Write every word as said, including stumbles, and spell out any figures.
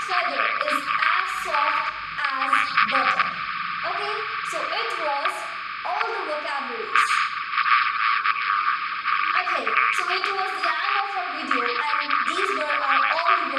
feather is as soft as butter. Okay, so it was all the vocabularies. Okay, so it was the end of our video and these were our all the